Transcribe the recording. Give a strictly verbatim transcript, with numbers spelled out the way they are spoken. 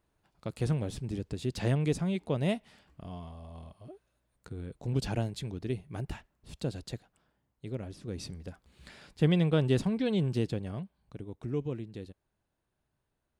아까 계속 말씀드렸듯이 자연계 상위권에 어, 그 공부 잘하는 친구들이 많다. 숫자 자체가. 이걸 알 수가 있습니다. 재미있는 건 이제 성균 인재 전형 그리고 글로벌 인재 전형.